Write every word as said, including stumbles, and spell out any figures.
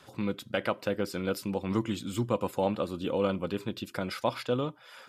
mit Backup-Tackles in den letzten Wochen wirklich super performt. Also die O-Line war definitiv keine Schwachstelle.